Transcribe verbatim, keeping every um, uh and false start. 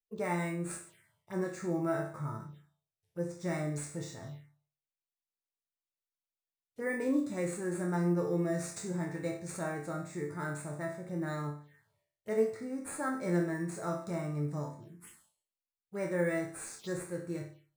Gangs and the Trauma of Crime with James Fisher. There are many cases among the almost two hundred episodes on True Crime South Africa now that include some elements of gang involvement, whether it's just at the